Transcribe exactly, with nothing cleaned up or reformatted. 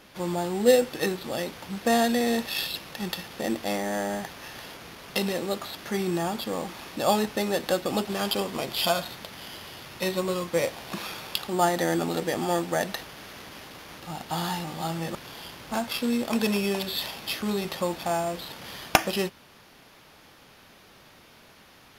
But my lip is like vanished into thin air, and it looks pretty natural. The only thing that doesn't look natural is my chest is a little bit lighter and a little bit more red, but I love it. Actually, I'm going to use Truly Topaz, which is